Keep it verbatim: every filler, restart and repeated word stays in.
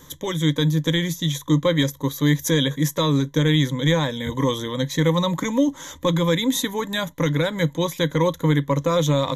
использует антитеррористическую повестку в своих целях и стал ли терроризм реальной угрозой в аннексированном Крыму, поговорим сегодня в программе после короткого репортажа о